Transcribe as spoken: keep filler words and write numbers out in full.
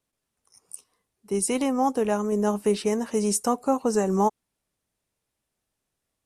Des éléments de l'armée norvégienne résistent encore aux Allemands.